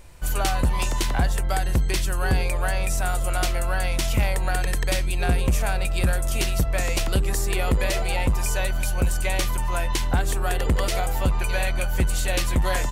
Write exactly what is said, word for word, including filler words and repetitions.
Flies me, I just buy this bitch a ring. Rain sounds when I'm in rain. Came round this baby, now he tryna get her kitty spayed. Look and see your baby ain't the safest when it's games to play. I should write a book, I fucked the bag up fifty shades of grey.